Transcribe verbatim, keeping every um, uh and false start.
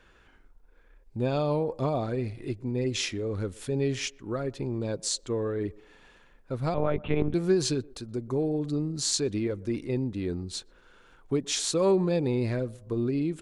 Now I, Ignacio, have finished writing that story of how I came to visit the golden city of the Indians, which so many have believed